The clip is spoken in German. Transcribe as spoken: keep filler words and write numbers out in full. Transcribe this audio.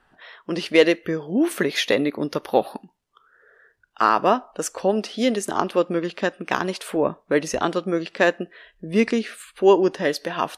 und ich werde beruflich ständig unterbrochen. Aber das kommt hier in diesen Antwortmöglichkeiten gar nicht vor, weil diese Antwortmöglichkeiten wirklich vorurteilsbehaftet